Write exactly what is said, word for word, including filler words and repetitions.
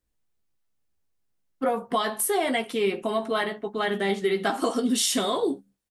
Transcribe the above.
Pro- Pode ser, né? Que como a popular- popularidade dele tava lá no chão.